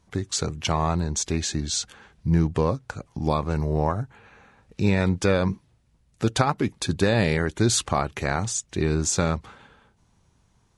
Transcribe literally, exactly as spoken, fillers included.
speaks of John and Stacy's new book, Love and War. And um, the topic today, or this podcast, is uh,